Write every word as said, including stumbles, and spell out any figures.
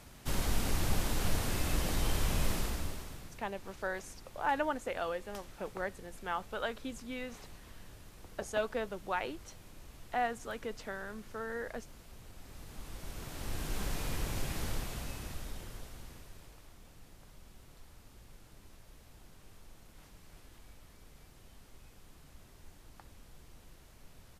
This kind of refers, I don't want to say always, I don't want to put words in his mouth, but like he's used Ahsoka the White as like a term for a